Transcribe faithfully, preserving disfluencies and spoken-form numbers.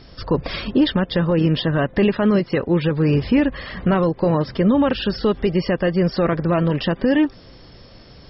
і шмат чаго іншага. Тэлефануйце ў жывы эфір на вулкомаўскі нумар шестьсот пятьдесят один сорок два ноль четыре.